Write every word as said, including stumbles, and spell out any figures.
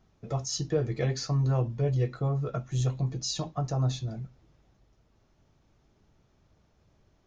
Il a participé avec Alexander Belyakov à plusieurs compétitions internationales.